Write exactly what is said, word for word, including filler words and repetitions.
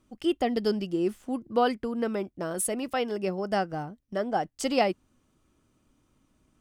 ಹಾಕಿ ತಂಡದೊಂದಿಗೆ ಫುಟ್ಬಾಲ್ ಟೂರ್ನಮೆಂಟ್‌ನ ಸೆಮಿಫೈನಲ್‌ಗೆ ಹೋದಾಗ ನಂಗ್ ಅಚ್ಚರಿ ಆಯ್ತು.